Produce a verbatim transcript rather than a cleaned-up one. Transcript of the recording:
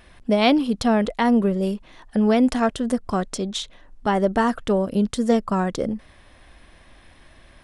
Then he turned angrily and went out of the cottage by the back door into the garden.